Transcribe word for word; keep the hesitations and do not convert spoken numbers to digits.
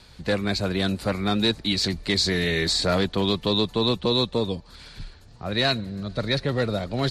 Terna es Adrián Fernández y es el que se sabe todo, todo, todo, todo, todo. Adrián, no te rías que es verdad. ¿Cómo